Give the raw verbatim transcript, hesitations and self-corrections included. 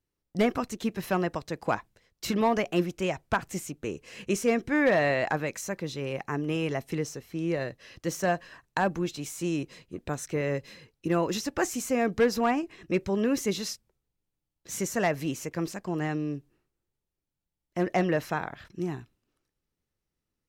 n'importe qui peut faire n'importe quoi. Tout le monde est invité à participer. Et c'est un peu euh, avec ça que j'ai amené la philosophie euh, de ça à Bouge d'ici. Parce que, you know, je sais pas si c'est un besoin, mais pour nous, c'est juste, c'est ça la vie. C'est comme ça qu'on aime, aime, aime le faire. Yeah.